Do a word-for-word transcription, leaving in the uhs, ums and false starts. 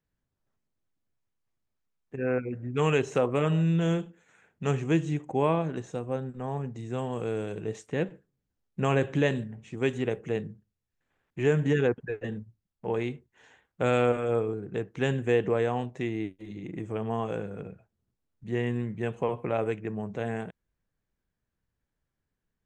Euh, disons les savanes. Non, je vais dire quoi? Les savanes, non. Disons euh, les steppes. Non, les plaines. Je vais dire les plaines. J'aime bien les plaines. Oui. Euh, les plaines verdoyantes et, et vraiment euh, bien, bien propres là, avec des montagnes